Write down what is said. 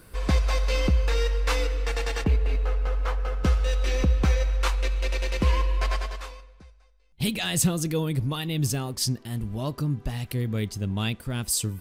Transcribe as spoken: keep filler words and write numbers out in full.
Hey guys, how's it going? My name is Alex and welcome back everybody to the Minecraft